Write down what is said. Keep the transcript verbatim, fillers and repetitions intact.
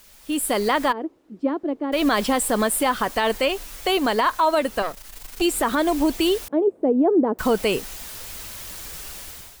ही सल्लागार ज्या प्रकारे माझ्या समस्या हाताळते ते मला आवडतं. ती सहानुभूती आणि संयम दाखवते.